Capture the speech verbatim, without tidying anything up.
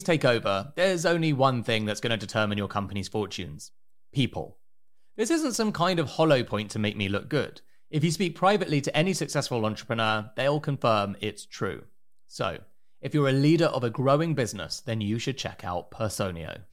take over, there's only one thing that's going to determine your company's fortunes. People. This isn't some kind of hollow point to make me look good. If you speak privately to any successful entrepreneur, they'll confirm it's true. So, if you're a leader of a growing business, then you should check out Personio.